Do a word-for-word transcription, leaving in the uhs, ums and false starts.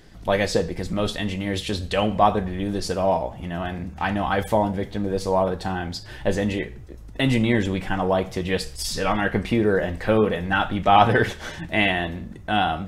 Like I said, because most engineers just don't bother to do this at all, you know, and I know I've fallen victim to this a lot of the times. As engi engineers, we kind of like to just sit on our computer and code and not be bothered and um,